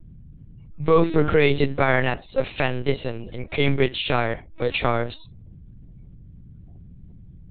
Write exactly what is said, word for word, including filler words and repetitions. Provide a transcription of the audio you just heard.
Both were created baronets of Fen Ditton in Cambridgeshire by Charles.